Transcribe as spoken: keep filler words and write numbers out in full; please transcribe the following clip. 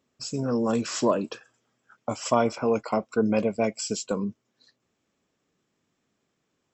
Using a life flight, a five helicopter medevac system.